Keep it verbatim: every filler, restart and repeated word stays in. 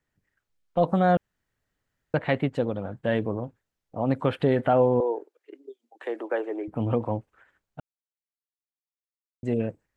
তখন আর খাইতে ইচ্ছা করে না, যাই বলো। অনেক কষ্টে তাও মুখে ঢুকাই ফেলি কোন রকম, যে